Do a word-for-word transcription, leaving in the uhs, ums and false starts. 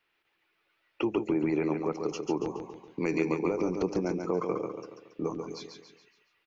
Tuvo que vivir en un cuarto oscuro, medio nublado en Tottenham Court Road, Londres.